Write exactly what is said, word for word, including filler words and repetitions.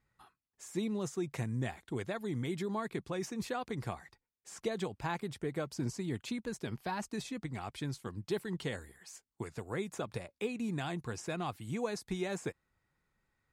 Seamlessly connect with every major marketplace and shopping cart. Schedule package pickups and see your cheapest and fastest shipping options from different carriers with rates up to eighty-nine percent off U S P S.